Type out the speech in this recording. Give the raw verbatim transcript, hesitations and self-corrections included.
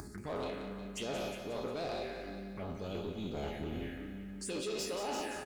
Party, Jeff, welcome back. I'm glad to be back with you. So Jim's still out there?